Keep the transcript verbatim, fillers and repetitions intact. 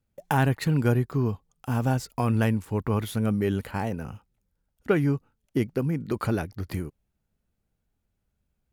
आरक्षण गरेको आवास अनलाइन फोटोहरूसँग मेल खाएन र यो एकदमै दुःखलाग्दो थियो।